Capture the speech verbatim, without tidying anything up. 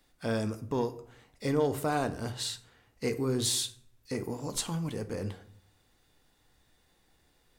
Um, but in all fairness, it was, it, what time would it have been?